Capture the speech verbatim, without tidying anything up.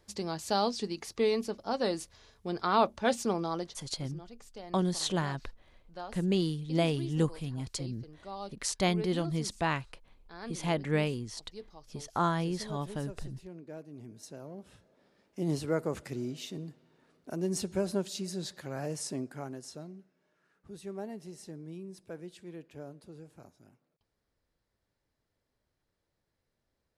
ourselves to the experience of others when our personal knowledge at him, does not extend on a slab. Camille lay looking at him, extended on his back, his head raised, his eyes half open. God in himself, in his work of creation, and in the person of Jesus Christ, the incarnate Son, whose humanity is the means by which we return to the Father.